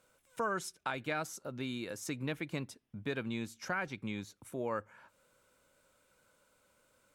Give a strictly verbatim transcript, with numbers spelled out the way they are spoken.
First, I guess the significant bit of news, tragic news for